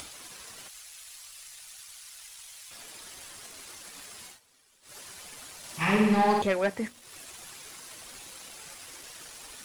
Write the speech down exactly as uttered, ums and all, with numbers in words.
Ay, no, que aguante.